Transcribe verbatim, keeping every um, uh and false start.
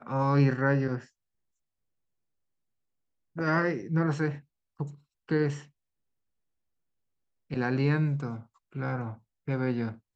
Ay, rayos. Ay, no lo sé. ¿Qué es? El aliento. Claro, qué bello.